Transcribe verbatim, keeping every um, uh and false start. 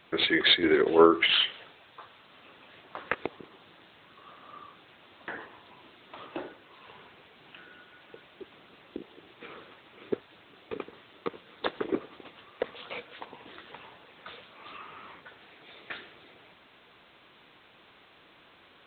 So you can see that it works.